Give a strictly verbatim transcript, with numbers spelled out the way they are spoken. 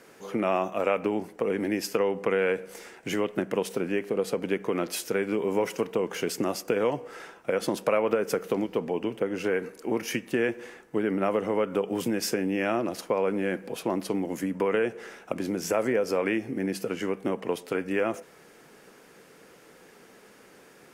Na Radu ministrov pre životné prostredie, ktorá sa bude konať v stredu, vo štvrtok šestnásteho A ja som spravodajca k tomuto bodu, takže určite budem navrhovať do uznesenia na schválenie poslancom vo výbore, aby sme zaviazali ministra životného prostredia